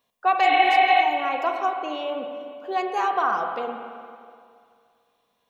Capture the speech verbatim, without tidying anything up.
ก็เป็นผู้ช่วยไกด์ก็เข้าธีมเพื่อนเจ้าบ่าวเป็น